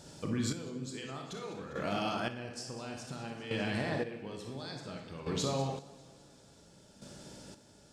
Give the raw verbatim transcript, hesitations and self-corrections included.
resumes in October, uh, and that's the last time I had it was last October. So